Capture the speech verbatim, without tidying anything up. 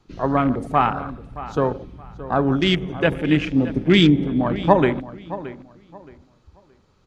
around the fire. So I will leave the definition of the green to my colleague.